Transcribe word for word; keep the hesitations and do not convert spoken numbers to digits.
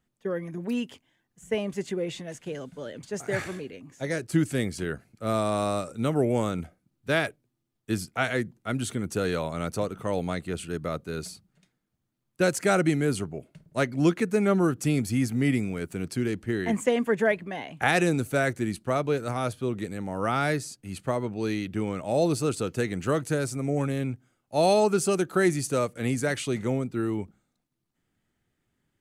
during the week. Same situation as Caleb Williams, just there for meetings. I got two things here. Uh, number one, that is, I, I, I'm just going to tell y'all, and I talked to Carl and Mike yesterday about this, that's got to be miserable. Like, look at the number of teams he's meeting with in a two-day period. And same for Drake May. Add in the fact that he's probably at the hospital getting M R Is. He's probably doing all this other stuff, taking drug tests in the morning, all this other crazy stuff, and he's actually going through